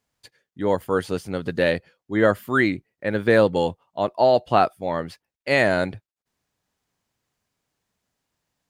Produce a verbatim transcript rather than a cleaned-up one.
your first listen of the day. We are free and available on all platforms and